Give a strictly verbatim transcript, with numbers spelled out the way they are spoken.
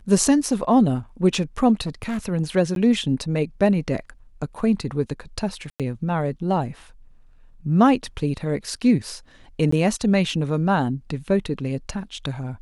The sense of honour which had prompted Catherine's resolution to make Bennydeck acquainted with the catastrophe of married life might plead her excuse in the estimation of a man devotedly attached to her.